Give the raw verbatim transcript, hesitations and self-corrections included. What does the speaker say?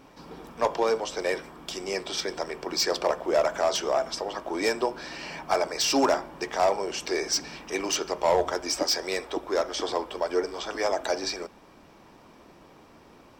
No podemos tener quinientos treinta mil policías para cuidar a cada ciudadano. Estamos acudiendo a la mesura de cada uno de ustedes. El uso de tapabocas, distanciamiento, cuidar nuestros adultos mayores, no salir a la calle sino